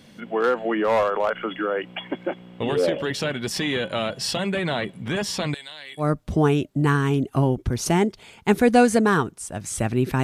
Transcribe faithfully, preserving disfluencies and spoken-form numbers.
wherever we are, life is great. Well, we're yeah. super excited to see you uh, Sunday night, this Sunday night. four point nine zero percent. And for those amounts of seventy-five